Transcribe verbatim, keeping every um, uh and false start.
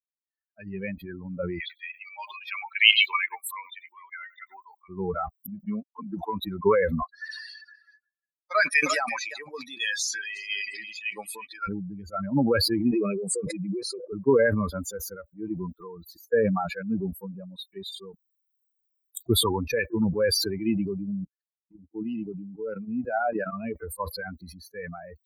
agli eventi dell'Onda Verde in modo, diciamo, critico nei confronti di quello che era accaduto allora, più confronti del governo. Però intendiamoci, che vuol dire essere critici nei confronti della Repubblica Islamica? Uno può essere critico nei confronti di questo o quel governo senza essere a priori contro il sistema, cioè noi confondiamo spesso questo concetto. Uno può essere critico di un, di un politico, di un governo in Italia, non è che per forza è antisistema, è